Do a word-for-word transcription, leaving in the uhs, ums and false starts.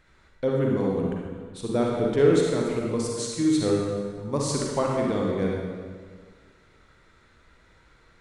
every moment, so that the dearest Catherine must excuse her, must sit quietly down again.